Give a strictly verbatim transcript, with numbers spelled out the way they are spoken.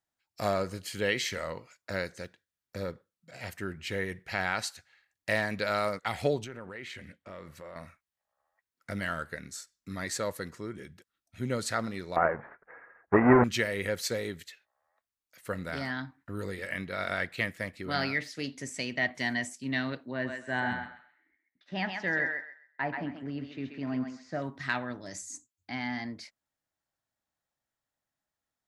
uh, the Today Show uh, that uh, after Jay had passed, and uh, a whole generation of uh, Americans, myself included, who knows how many lives that you and Jay have saved from that. Yeah. Really. And uh, I can't thank you Well, enough. You're sweet to say that, Dennis. You know, it was uh, cancer, I think, leaves you feeling so powerless. And